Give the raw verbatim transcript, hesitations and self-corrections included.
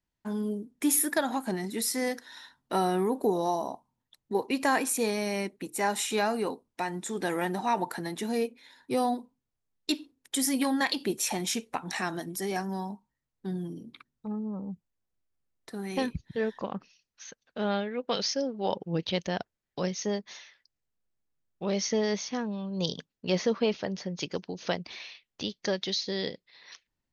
嗯，第四个的话，可能就是，呃，如果我遇到一些比较需要有帮助的人的话，我可能就会用一，就是用那一笔钱去帮他们这样哦。嗯，嗯，那对，如果是呃，如果是我，我觉得我也是，我也是像你，也是会分成几个部分。第一个就是